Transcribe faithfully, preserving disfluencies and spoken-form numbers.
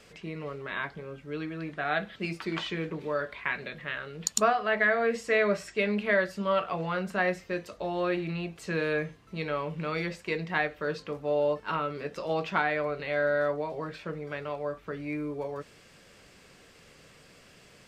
when my acne was really really bad. These two should work hand in hand. But like I always say with skincare, it's not a one size fits all. You need to, you know, know your skin type first of all. Um, it's all trial and error. What works for me might not work for you. What works